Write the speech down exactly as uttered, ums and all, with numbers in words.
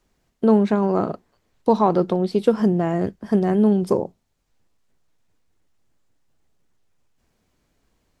弄上了不好的东西，就很难很难弄走。